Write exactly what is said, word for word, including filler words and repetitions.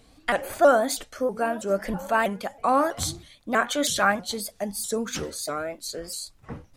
At first, programs were confined to arts, natural sciences, and social sciences.